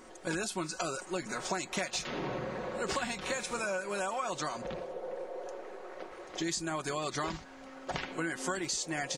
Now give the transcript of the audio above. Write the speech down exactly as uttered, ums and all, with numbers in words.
And this one's, oh, look, they're playing catch. They're playing catch with a with an oil drum. Jason now with the oil drum. Wait a minute, Freddy snatched